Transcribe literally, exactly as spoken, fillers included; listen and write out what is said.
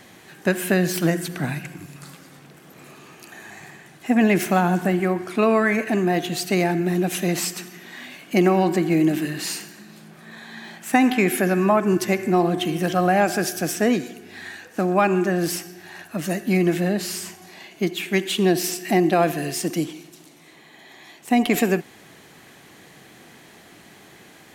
But first, let's pray. Heavenly Father, your glory and majesty are manifest in all the universe. Thank you for the modern technology that allows us to see the wonders of that universe, its richness and diversity. Thank you for the